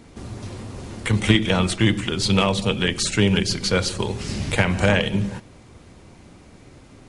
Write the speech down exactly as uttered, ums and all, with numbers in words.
completely unscrupulous and ultimately extremely successful campaign.